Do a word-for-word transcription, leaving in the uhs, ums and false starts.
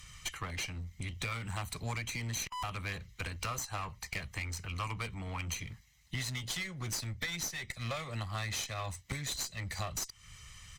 Correction, you don't have to auto-tune the shit out of it, but it does help to get things a little bit more in tune. Use an E Q with some basic low and high shelf boosts and cuts.